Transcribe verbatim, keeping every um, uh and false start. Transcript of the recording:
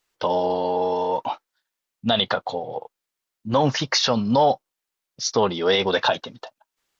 と、何かこう、ノンフィクションのストーリーを英語で書いてみたいな。